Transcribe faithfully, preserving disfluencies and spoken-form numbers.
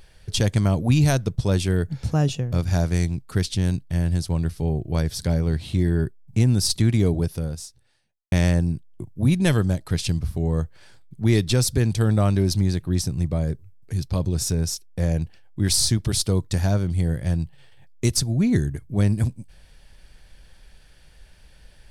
Check him out. We had the pleasure, pleasure of having Christian and his wonderful wife, Skylar, here in the studio with us. And we'd never met Christian before. We had just been turned on to his music recently by his publicist, and we were super stoked to have him here. And it's weird when